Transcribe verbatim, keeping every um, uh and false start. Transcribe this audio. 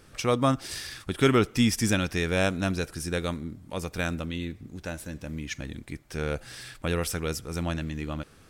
kapcsolatban, hogy körülbelül tíz-tizenöt éve nemzetközileg az a trend, ami után szerintem mi is megyünk itt Magyarországról, ez azért majdnem mindig